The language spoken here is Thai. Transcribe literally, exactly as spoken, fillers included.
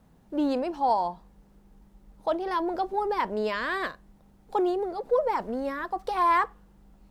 ดีไม่พอคนที่แล้วมึงก็พูดแบบเนี้ยคนนี้มึงก็พูดแบบเนี้ยก๊อบแก๊บ